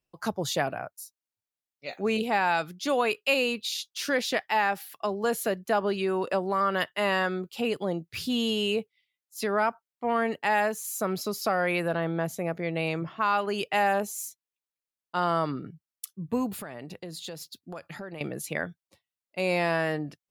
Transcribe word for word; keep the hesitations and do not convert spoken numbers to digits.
a couple shout outs. Yeah. We have Joy H, Trisha F, Alyssa W, Ilana M, Caitlin P, Sirapborn S. I'm so sorry that I'm messing up your name. Holly S. Um, Boob Friend is just what her name is here. And